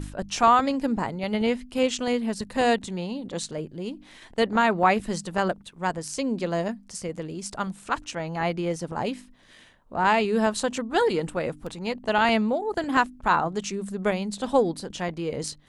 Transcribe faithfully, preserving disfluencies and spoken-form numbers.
a charming companion, and if occasionally it has occurred to me, just lately, that my wife has developed rather singular, to say the least, unflattering ideas of life, why, you have such a brilliant way of putting it that I am more than half proud that you've the brains to hold such ideas.